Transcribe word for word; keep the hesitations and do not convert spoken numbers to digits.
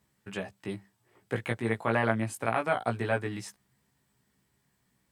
Progetti, per capire qual è la mia strada al di là degli st